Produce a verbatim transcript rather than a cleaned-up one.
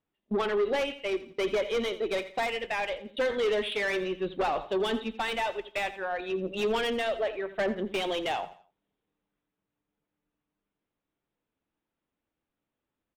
want to relate, they, they get in it, they get excited about it, and certainly they're sharing these as well. So once you find out which badger are you, you want to know, let your friends and family know.